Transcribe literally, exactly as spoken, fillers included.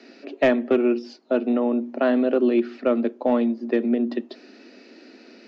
Emperors are known primarily from the coins they minted.